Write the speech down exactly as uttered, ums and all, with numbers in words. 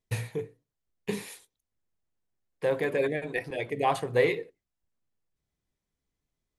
طيب كده تقريبا احنا كده عشر دقايق.